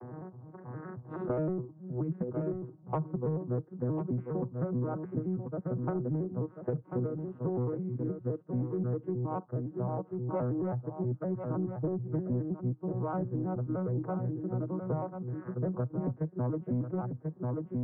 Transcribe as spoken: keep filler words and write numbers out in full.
So we think it is possible that there will be short-term lapses or that the fundamental secular story is that the emerging markets are growing rapidly based on four billion people rising out of low-income into the middle class. They've got new technologies like technology